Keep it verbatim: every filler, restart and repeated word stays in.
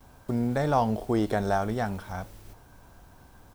คุณได้ลองคุยกันแล้วหรือยังครับ